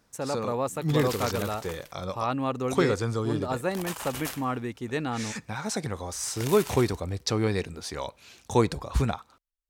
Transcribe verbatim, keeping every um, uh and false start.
ಸಲ ಪ್ರವಾಸಕ್ಕೆ ಬರೋಕ್ಕಾಗಲ್ಲ. ಭಾನುವಾರದೊಳಗೆ ಒಂದು ಅಸೈನ್ಮೆಂಟ್ ಸಬ್ಮಿಟ್ ಮಾಡಬೇಕಿದೆ ನಾನು.長崎の川はすごい鯉とかめっちゃ泳いでるんですよ。鯉とか船